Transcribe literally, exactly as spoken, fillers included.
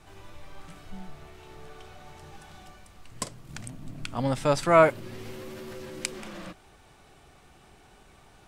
I'm on the first row.